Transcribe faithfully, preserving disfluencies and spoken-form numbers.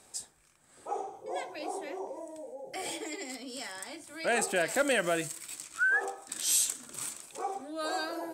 Is that Racetrack? Yeah, it's Racetrack. Racetrack, come here, buddy. Whoa.